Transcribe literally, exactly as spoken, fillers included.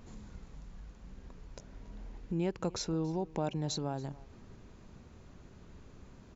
нет как своего парня звали